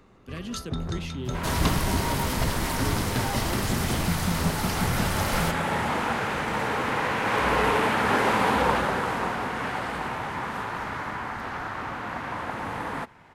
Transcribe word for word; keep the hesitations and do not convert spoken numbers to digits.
But I just appreciate